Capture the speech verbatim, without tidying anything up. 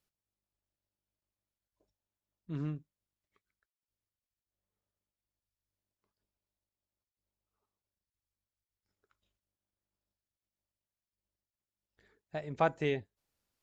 Mhm. Eh, infatti.